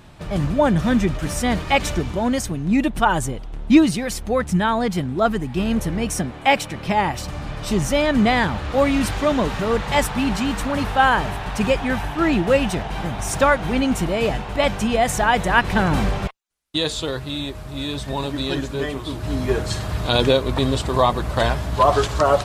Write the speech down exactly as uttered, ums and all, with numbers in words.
and one hundred percent extra bonus when you deposit. Use your sports knowledge and love of the game to make some extra cash. Shazam now or use promo code S B G twenty-five to get your free wager. Then start winning today at bet D S I dot com. Yes, sir. He he is one of the individuals. Who he is? Uh, that would be Mister Robert Kraft. Robert Kraft.